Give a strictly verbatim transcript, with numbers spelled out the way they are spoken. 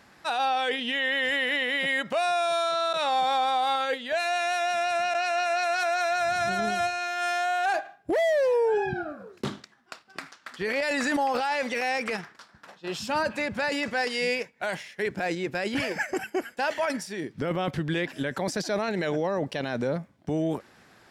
J'ai réalisé mon rêve, Greg. J'ai chanté Paillé, Paillé. Ah, je sais Paillé, Paillé. T'en pognes-tu? Devant public, le concessionnaire numéro un au Canada pour